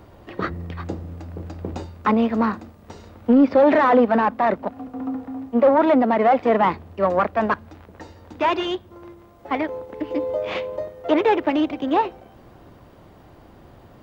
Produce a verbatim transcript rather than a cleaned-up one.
அநேகமா நீ சொல்ற ஆளு இவனாத்தான் இருக்கும். இந்த ஊர்ல இந்த மாதிரி வேலை செய்வேன் இவன் ஒருத்தன் தான். டாடி, ஹலோ, என்ன டாடி பண்ணிட்டு இருக்கீங்க?